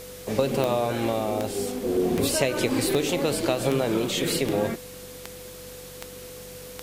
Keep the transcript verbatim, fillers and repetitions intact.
Об этом в всяких источниках сказано меньше всего.